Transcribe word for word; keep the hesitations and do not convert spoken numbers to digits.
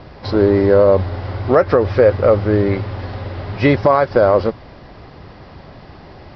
the uh, retrofit of the G five thousand.